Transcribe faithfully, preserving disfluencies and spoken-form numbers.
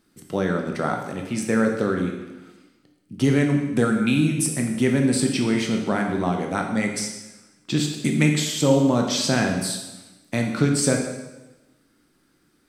player in the draft. And if he's there at thirty, given their needs and given the situation with Brian Bulaga, that makes just, it makes so much sense and could set